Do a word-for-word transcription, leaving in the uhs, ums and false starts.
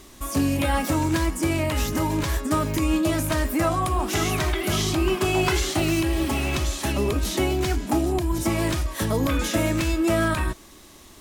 Теряю надежду, но ты не зовешь. Ищи, не ищи, лучше не будет, лучше меня.